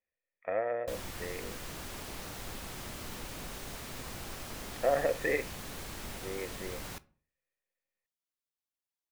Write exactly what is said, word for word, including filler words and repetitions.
Ah, sí. Ah, sí. Sí, sí.